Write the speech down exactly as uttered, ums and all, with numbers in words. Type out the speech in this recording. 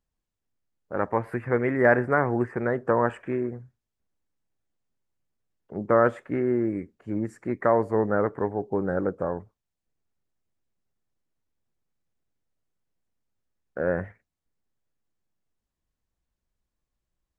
Ela possui familiares na Rússia, né? Então acho que, então acho que, que isso que causou nela, provocou nela e tal. É,